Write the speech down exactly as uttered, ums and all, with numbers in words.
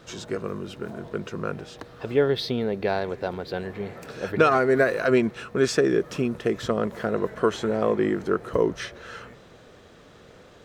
she's given him has been has been tremendous. Have you ever seen a guy with that much energy? Every no, day? I mean, I, I mean, when they say the team takes on kind of a personality of their coach,